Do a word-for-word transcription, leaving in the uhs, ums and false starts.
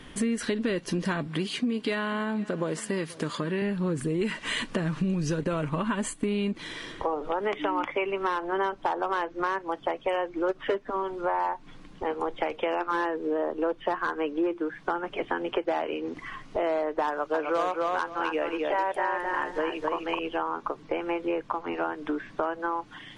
عزیز خیلی بهتون تبریک میگم و باعث افتخار حوزه در موزادارها هستین. قربان شما، خیلی ممنونم. سلام از من، متشکرم از لطفتون و متشکرم از لطف همگی دوستان و کسانی که در این در واقع راه منو یاری کردن، اعضای ایکوم ایران، کمیته ملی ایکوم ایران، دوستان و